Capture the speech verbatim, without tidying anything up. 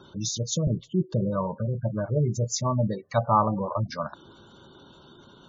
registrazione di tutte le opere per la realizzazione del catalogo regionale.